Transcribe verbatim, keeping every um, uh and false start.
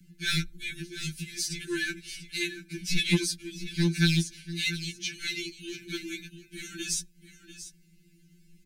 that we will love you, stick around and continue to support the podcast and enjoy the ongoing bonus. bonus.